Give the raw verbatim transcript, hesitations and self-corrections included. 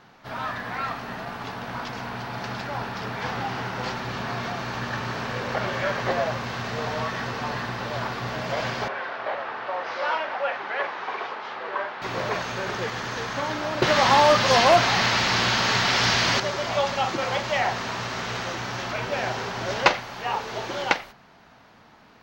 Right there. Right there. Yeah, open it up.